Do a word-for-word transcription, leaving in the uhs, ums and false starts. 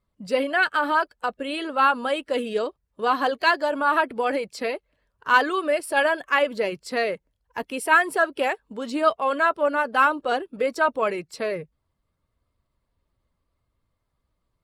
जहिना अहाँक अप्रिल वा मई कहियौ वा हल्का गर्माहट बढ़ैत छै, आलूमे सड़न आबि जाइत छै आ किसानसबकेँ बुझियौ औना पौना दाम पर बेचय पड़ैत छै।